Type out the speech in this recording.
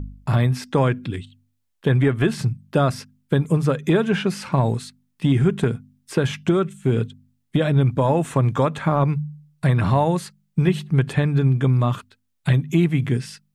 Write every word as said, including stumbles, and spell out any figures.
eins deutlich: Denn wir wissen, dass, wenn unser irdisches Haus, die Hütte, zerstört wird, wir einen Bau von Gott haben, ein Haus nicht mit Händen gemacht, ein ewiges,